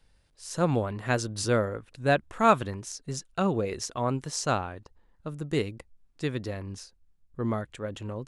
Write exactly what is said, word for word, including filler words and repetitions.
Someone has observed that Providence is always on the side of the big dividends, remarked Reginald.